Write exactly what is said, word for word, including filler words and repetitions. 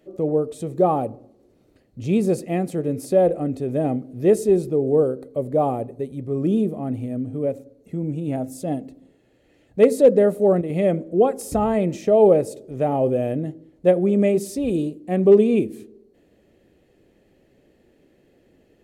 the works of God. Jesus answered and said unto them, This is the work of God, that ye believe on him who hath, whom he hath sent. They said therefore unto him, What sign showest thou then, that we may see and believe?